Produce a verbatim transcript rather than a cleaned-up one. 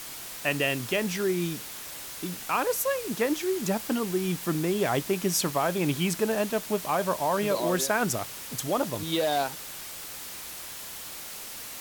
And then Gendry, honestly, Gendry definitely, for me, I think is surviving, and he's going to end up with either Arya or Sansa. It's one of them. Yeah.